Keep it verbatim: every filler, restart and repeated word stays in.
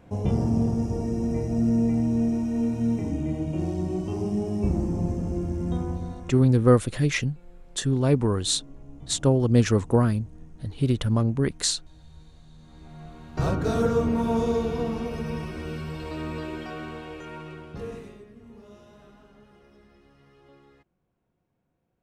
During the verification, two labourers stole a measure of grain and hid it among bricks.